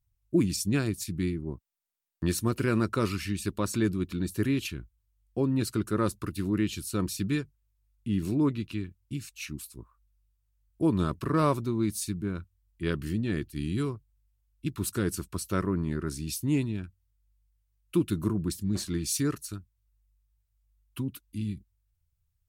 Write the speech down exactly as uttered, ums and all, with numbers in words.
уясняет себе его. Несмотря на кажущуюся последовательность речи, он несколько раз противоречит сам себе и в логике, и в чувствах. Он и оправдывает себя, и обвиняет ее, и пускается в посторонние разъяснения. Тут и грубость мысли и сердца, тут и